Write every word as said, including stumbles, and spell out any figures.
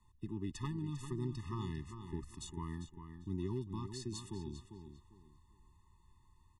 It will be time enough for them to hive, quoth the squire, when the old box is full.